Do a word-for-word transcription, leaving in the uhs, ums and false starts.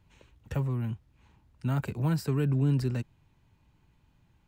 covering. Knock it. Once the red winds are like